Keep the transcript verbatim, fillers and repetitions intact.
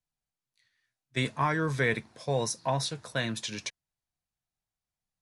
The Ayurvedic pulse also claims to determine